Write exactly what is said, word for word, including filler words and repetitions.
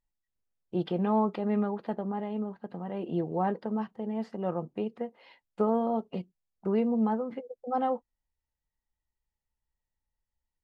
y que no, que a mí me gusta tomar ahí, me gusta tomar ahí, igual tomaste en ese, lo rompiste, todo, estuvimos más de un fin de semana